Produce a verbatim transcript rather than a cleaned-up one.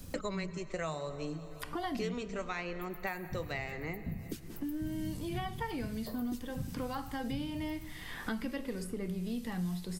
Come ti trovi? Che io mi trovai non tanto bene. Mm, in realtà io mi sono tro- trovata bene, anche perché lo stile di vita è molto